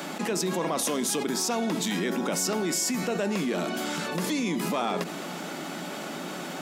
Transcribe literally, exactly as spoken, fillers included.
Únicas informações sobre saúde, educação e cidadania. Viva!